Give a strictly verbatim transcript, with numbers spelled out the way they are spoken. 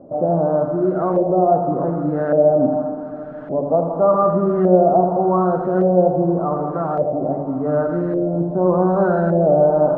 في أربعة أيام وقدر فيها أقواتها في أربعة أيام سواء